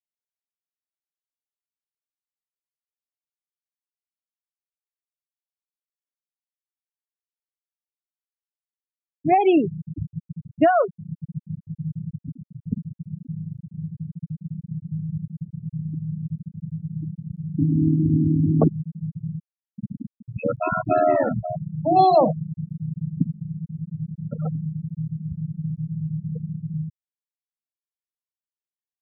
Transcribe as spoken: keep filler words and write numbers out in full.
Ready, go! Oh!